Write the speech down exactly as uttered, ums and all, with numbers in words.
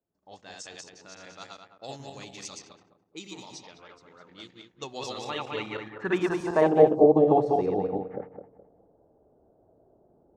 of their sales turnover on the wages only. Even whilst generating revenue that wasn't likely to be sustainable for the foreseeable future.